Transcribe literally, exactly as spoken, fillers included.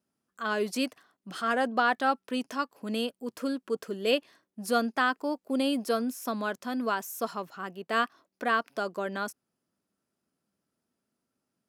आयोजित भारतबाट पृथक हुने उथुलपुथुलले जनताको कुनै जनसमर्थन वा सहभागिता प्राप्त गर्न